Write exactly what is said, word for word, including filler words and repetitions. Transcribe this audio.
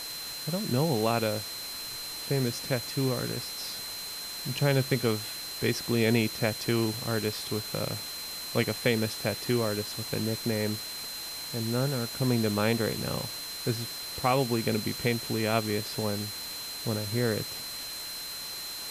I don't know a lot of famous tattoo artists. I'm trying to think of basically any tattoo artist with a, like a famous tattoo artist with a nickname, and none are coming to mind right now. This is probably going to be painfully obvious when, when I hear it.